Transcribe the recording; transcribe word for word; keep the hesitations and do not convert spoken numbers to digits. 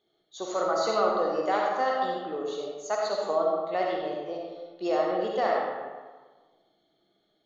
Su formación autodidacta incluye saxofón, clarinete, piano y guitarra.